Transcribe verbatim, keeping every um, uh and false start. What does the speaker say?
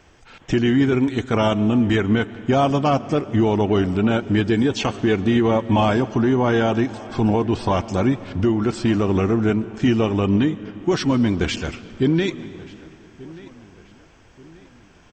Televizoryň ekranyndan bermek, ýalydatlar ýola goýuldyna Medeniýet Şahberdiýewa Maýa Kuliýewa ýaly şunga dusatlary döwlet sylaglary bilen sylaglanyny goşma meňdeşler. Inni